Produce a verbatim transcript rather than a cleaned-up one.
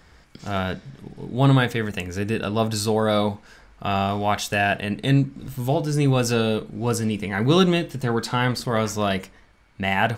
Uh, one of my favorite things. I did. I loved Zorro. Uh, watched that, and and Walt Disney was a was a neat thing. I will admit that there were times where I was like mad